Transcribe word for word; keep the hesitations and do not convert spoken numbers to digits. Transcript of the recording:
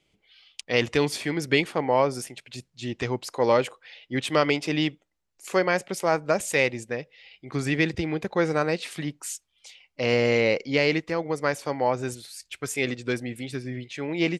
É, ele tem uns filmes bem famosos, assim, tipo, de, de terror psicológico, e ultimamente ele foi mais para esse lado das séries, né? Inclusive, ele tem muita coisa na Netflix. É, e aí ele tem algumas mais famosas, tipo assim, ele de dois mil e vinte, dois mil e vinte e um, e ele